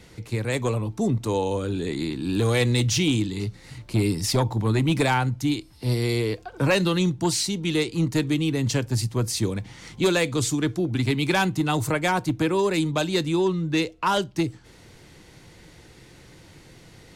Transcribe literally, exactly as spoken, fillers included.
che regolano appunto le, le O N G le, che si occupano dei migranti, eh, rendono impossibile intervenire in certe situazioni. Io leggo su Repubblica: i migranti naufragati per ore in balia di onde alte